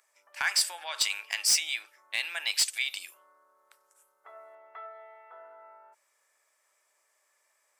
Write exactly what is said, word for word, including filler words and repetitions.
Thanks for watching and see you in my next video.